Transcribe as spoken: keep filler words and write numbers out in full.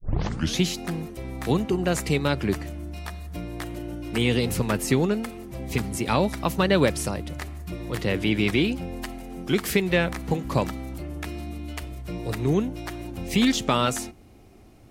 Geschichten rund um das Thema Glück. Nähere Informationen finden Sie auch auf meiner Webseite unter w w w punkt glückfinder punkt com. Und nun viel Spaß